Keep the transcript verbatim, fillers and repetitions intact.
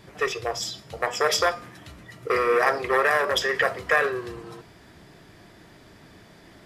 y más, con más fuerza. Eh, han logrado conseguir capital